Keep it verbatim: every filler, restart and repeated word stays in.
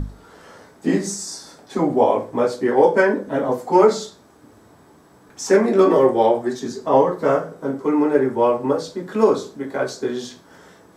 These two valves must be open, and of course semilunar valve, which is aorta and pulmonary valve, must be closed because there is